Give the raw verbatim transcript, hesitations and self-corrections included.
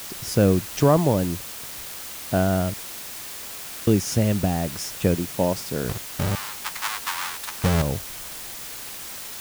So Drumlin uh, really sandbags Jodie Foster. So